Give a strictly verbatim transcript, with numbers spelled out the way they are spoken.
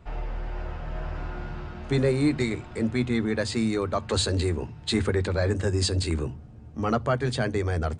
പിന്നെ ഈ deal N P T വിയുടെ CEO doctor സഞ്ജീവും chief editor Arundhati സഞ്ജീവും മണപ്പാട്ടിൽ ചാണ്ടിയുമായി നടത്തി.